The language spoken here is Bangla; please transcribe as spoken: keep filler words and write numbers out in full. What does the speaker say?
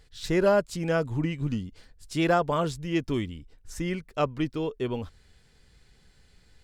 সেরা চীনা ঘুড়িগুলি চেরা বাঁশ দিয়ে তৈরি, সিল্ক আবৃত এবং